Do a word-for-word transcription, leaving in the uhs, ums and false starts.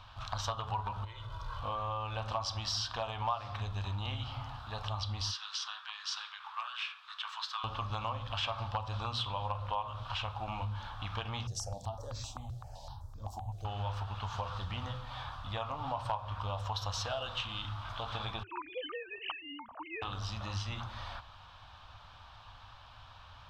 a stat de vorbă cu ei, le-a transmis că are mare încredere în ei, le-a transmis să aibă, să aibă curaj, deci a fost alături de noi, așa cum poate dânsul la ora actuală, așa cum îi permite sănătatea și a făcut-o, a făcut-o foarte bine, iar nu numai faptul că a fost aseară, ci toate legăturile zi de zi